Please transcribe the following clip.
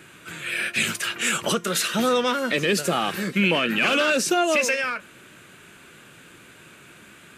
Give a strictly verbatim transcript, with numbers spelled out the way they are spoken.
Otro sábado más. En esta Mañana Sábado. Sí, señor.